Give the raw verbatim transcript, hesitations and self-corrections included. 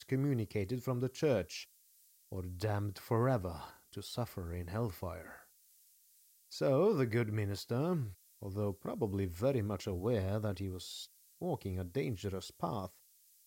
excommunicated from the church, or damned forever to suffer in hellfire. So the good minister, although probably very much aware that he was walking a dangerous path,